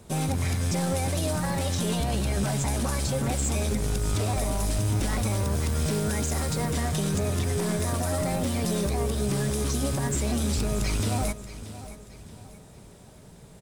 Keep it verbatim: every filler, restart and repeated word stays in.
Don't really wanna hear your voice, I want you listen. Get up, right now. You are such a fucking dick. I don't wanna hear you anymore. You keep on saying shit. Get up.